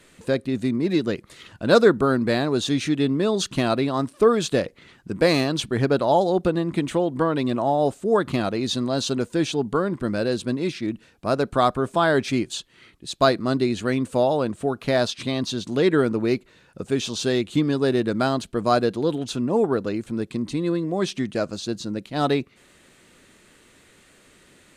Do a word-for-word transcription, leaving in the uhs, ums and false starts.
effective immediately. Another burn ban was issued in Mills County on Thursday. The bans prohibit all open and controlled burning in all four counties unless an official burn permit has been issued by the proper fire chiefs. Despite Monday's rainfall and forecast chances later in the week, officials say accumulated amounts provided little to no relief from the continuing moisture deficits in the county.